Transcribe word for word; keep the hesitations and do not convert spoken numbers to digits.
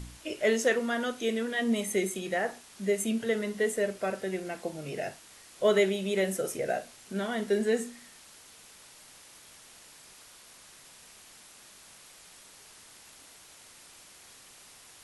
El ser humano tiene una necesidad de simplemente ser parte de una comunidad o de vivir en sociedad, ¿no? Entonces,